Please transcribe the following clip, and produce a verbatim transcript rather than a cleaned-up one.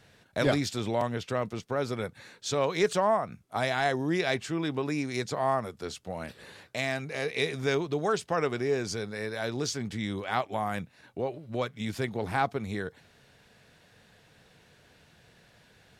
at yeah. least as long as Trump is president. So it's on. I I, re, I truly believe it's on at this point. And it, the the worst part of it is, and, and I listening to you outline what what you think will happen here.